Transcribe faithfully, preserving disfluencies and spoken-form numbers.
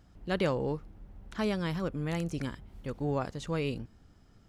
แล้วเดี๋ยวถ้ายังไงถ้าเกิดมันไม่ได้จริงๆอ่ะเดี๋ยวกูอ่ะจะช่วยเอง